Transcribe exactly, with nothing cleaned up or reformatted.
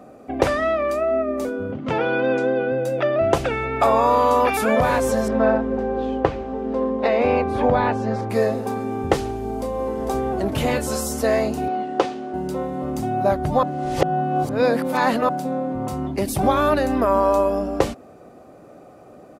Oh, twice as much ain't twice as good, and can't sustain like one. It's wanting more.